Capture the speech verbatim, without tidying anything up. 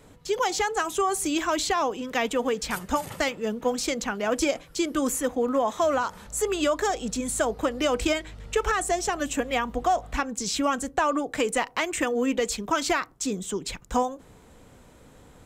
尽管乡长说十一号下午应该就会抢通，但员工现场了解进度似乎落后了。四名游客已经受困六天，就怕山上的存粮不够，他们只希望这道路可以在安全无虞的情况下尽速抢通。